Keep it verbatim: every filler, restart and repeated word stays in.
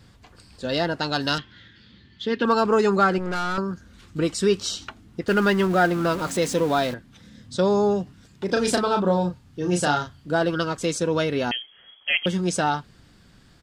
So ayan, natanggal na. So ito mga bro yung galing ng brake switch. Ito naman yung galing ng accessory wire. So itong isa mga bro, yung isa galing ng accessory wire yan. Tapos yung isa